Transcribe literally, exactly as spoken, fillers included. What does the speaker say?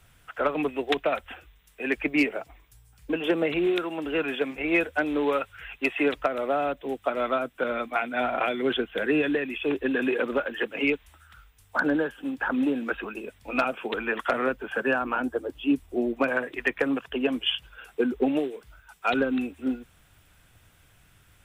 رغم الضغوطات الكبيرة من الجماهير ومن غير الجماهير أنه يصير قرارات وقرارات معنا على الوجه السريع لا لشيء إلا لإرضاء الجماهير، وإحنا ناس متحملين المسؤولية ونعرفوا أن القرارات السريعة ما عندها ما تجيب، وما إذا كان ما تقيمش الأمور على